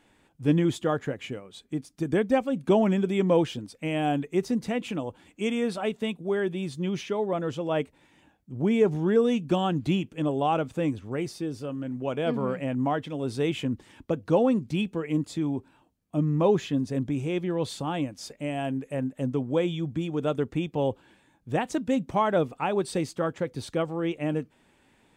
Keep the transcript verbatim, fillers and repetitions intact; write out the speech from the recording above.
the new Star Trek shows. It's they're definitely going into the emotions, and it's intentional. It is, I think, where these new showrunners are like, we have really gone deep in a lot of things, racism and whatever, mm-hmm. and marginalization, but going deeper into emotions and behavioral science and and and the way you be with other people, that's a big part of, I would say, Star Trek Discovery, and it